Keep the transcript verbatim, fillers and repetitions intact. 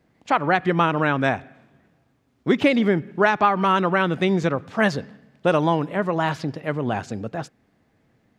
Try to wrap your mind around that. We can't even wrap our mind around the things that are present, let alone everlasting to everlasting. But that's